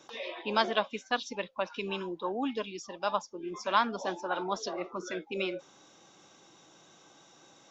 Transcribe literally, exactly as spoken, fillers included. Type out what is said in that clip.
Rimasero a fissarsi per qualche minuto. Uldor li osservava scodinzolando senza dar mostra di acconsentimento.